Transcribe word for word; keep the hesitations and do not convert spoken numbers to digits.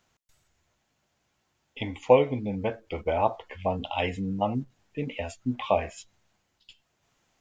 Im folgenden Wettbewerb gewann Eisenman den ersten Preis.